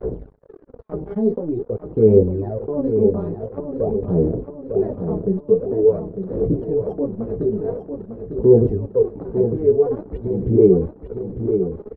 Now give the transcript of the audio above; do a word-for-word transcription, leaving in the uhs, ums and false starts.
คนไข้ก็มีกฎเกณฑ์แล้วก็เกณฑ์แล้วก็ปลอดภัยและความเป็นส่วนตัวที่เข้มข้นมากขึ้นรวมถึงกฎที่เรียกว่า พี พี เอ